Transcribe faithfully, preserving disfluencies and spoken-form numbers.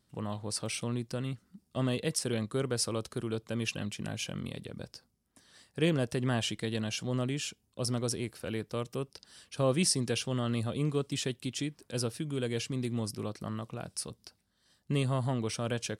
vonalhoz hasonlítani, amely egyszerűen körbeszaladt körülöttem és nem csinál semmi egyebet. Rém lett egy másik egyenes vonal is, az meg az ég felé tartott, s ha a vízszintes vonal néha ingott is egy kicsit, ez a függőleges mindig mozdulatlannak látszott. Néha hangosan recseg